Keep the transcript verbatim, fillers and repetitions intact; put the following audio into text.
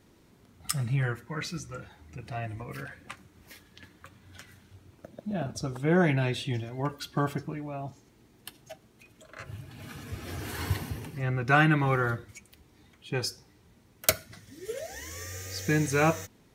And here, of course, is the, the Dynamotor. Yeah, it's a very nice unit. Works perfectly well. And the Dynamotor just spins up